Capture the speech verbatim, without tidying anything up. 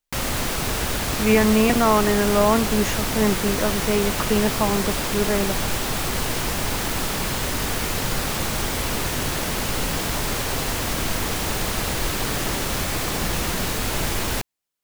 Bhí an naíonán ina lán dúiseach orintí agus é ag caoineáin go púréileach.